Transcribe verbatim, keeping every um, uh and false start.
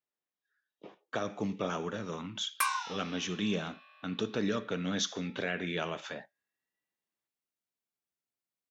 Cal complaure, doncs, la majoria en tot allò que no és contrari a la fe.